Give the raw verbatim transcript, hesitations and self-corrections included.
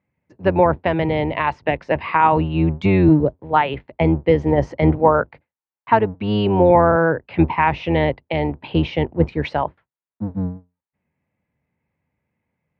the more feminine aspects of how you do life and business and work, how to be more compassionate and patient with yourself. Mm-hmm.